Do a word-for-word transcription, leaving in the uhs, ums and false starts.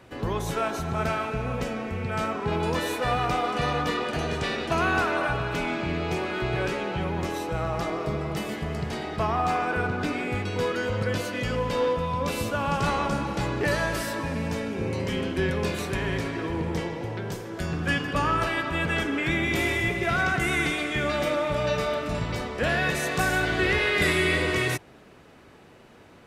Rosas para una rosa, para ti por cariñosa, para ti por preciosa, es un humilde obsequio de parte de mi cariño, es para ti.